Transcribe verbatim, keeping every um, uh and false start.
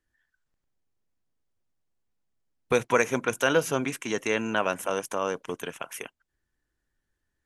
Pues por ejemplo, están los zombies que ya tienen un avanzado estado de putrefacción.